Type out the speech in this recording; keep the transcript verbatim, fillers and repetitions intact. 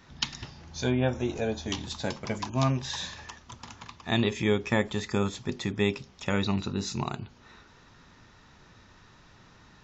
So you have the editor, you just type whatever you want, and if your character goes a bit too big, it carries on to this line.